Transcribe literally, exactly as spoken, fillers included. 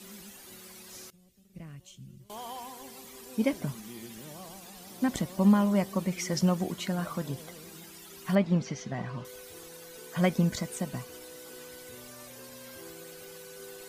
Kráčím. Jde to. Napřed pomalu, jako bych se znovu učila chodit. Hledím si svého. Hledím před sebe.